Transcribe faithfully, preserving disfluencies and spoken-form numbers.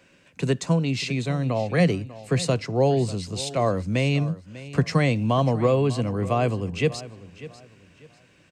to the Tonys she's earned already for such roles as the star of Mame, portraying Mama Rose in a revival of Gypsy,